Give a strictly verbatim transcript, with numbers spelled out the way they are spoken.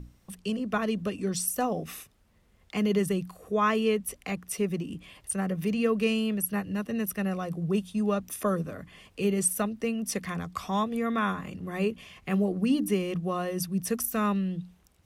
anybody but yourself. And it is a quiet activity. It's not a video game. It's not nothing that's going to like wake you up further. It is something to kind of calm your mind, right? And what we did was we took some